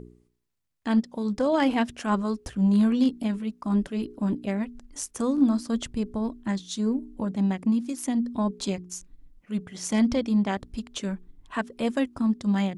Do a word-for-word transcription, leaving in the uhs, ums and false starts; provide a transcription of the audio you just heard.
And although I have traveled through nearly every country on earth, still no such people as you or the magnificent objects represented in that picture have ever come to my